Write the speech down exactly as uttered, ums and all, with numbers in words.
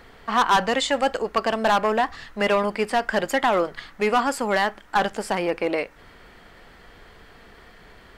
हा आदर्शवत उपक्रम राबवला. मिरवणुकीचा खर्च टाळून विवाह सोहळ्यात अर्थसहाय्य केले.